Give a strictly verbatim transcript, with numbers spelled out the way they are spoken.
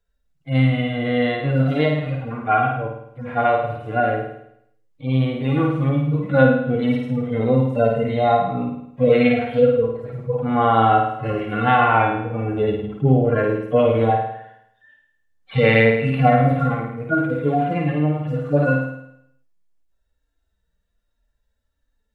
Eh, tengo también que comentar que dejar las oportunidades. Y tengo una experiencia que me gusta, sería poder hacerlo, que es un poco más tradicional, un poco más de cultura, de historia, que quizás no es tan importante, pero hacen muchas cosas